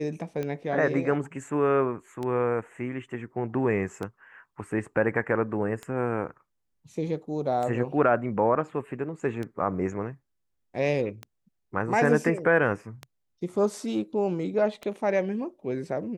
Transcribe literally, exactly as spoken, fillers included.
ele tá fazendo aquilo É, ali. digamos que sua, sua filha esteja com doença. Você espera que aquela doença Seja seja curável. curada, embora a sua filha não seja a mesma, né? É. Mas você Mas ainda tem assim, esperança. se fosse comigo, eu acho que eu faria a mesma coisa, sabe?